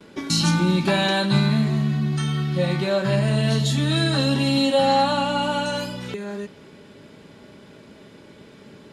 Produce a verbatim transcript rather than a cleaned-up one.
시간은 해결해 주리라.